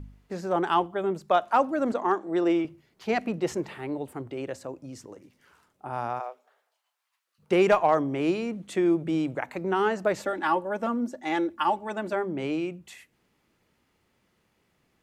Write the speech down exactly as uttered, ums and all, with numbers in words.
This is on algorithms, but algorithms aren't really, can't be disentangled from data so easily. Uh, data are made to be recognized by certain algorithms, and algorithms are made